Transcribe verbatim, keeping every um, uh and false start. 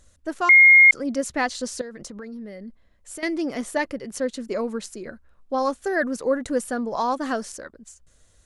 The father instantly dispatched a servant to bring him in, sending a second in search of the overseer, while a third was ordered to assemble all the house servants.